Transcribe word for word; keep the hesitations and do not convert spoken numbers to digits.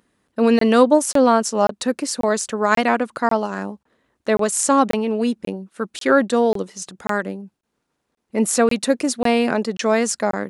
And when the noble Sir Launcelot took his horse to ride out of Carlisle, there was sobbing and weeping for pure dole of his departing. And so he took his way unto Joyous Gard,